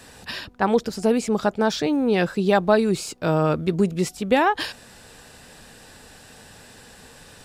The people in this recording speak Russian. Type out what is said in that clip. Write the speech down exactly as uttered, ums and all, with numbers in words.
Потому что в созависимых отношениях я боюсь э, быть без тебя.